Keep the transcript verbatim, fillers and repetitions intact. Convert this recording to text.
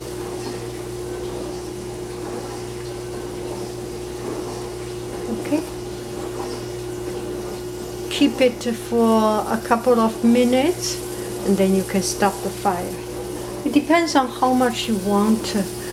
Okay. Keep it for a couple of minutes and then you can stop the fire. It depends on how much you want